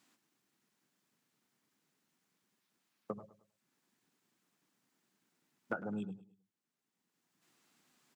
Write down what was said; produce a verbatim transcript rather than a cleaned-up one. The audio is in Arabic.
لأ جميل.